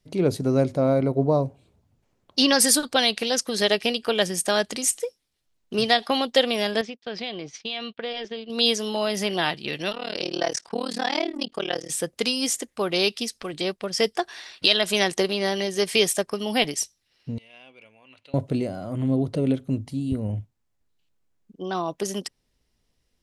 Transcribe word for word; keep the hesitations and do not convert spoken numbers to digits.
Tranquilo, si total estaba el ocupado. ¿Y no se supone que la excusa era que Nicolás estaba triste? Mira cómo terminan las situaciones. Siempre es el mismo escenario, ¿no? Eh, La excusa es Nicolás está triste por X, por Y, por Z, y a la final terminan es de fiesta con mujeres. Ya, pero amor, no estamos peleados, no me gusta pelear contigo. No, pues